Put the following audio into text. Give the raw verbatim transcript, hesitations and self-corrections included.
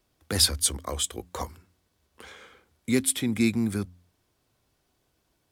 besser zum Ausdruck kommen. Jetzt hingegen wird